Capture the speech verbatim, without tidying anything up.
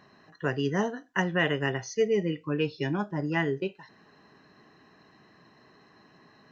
En la actualidad alberga la sede del Colegio Notarial de Castilla.